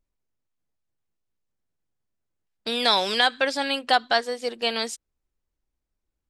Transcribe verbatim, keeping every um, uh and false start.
No, una persona incapaz de decir que no es.